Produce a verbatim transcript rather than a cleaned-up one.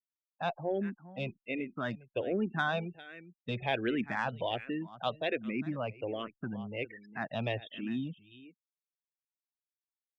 at home, at home. And, and it's like and it's the like only time they've had really bad, really losses, bad losses outside of maybe outside like the loss like to the Knicks at M S G.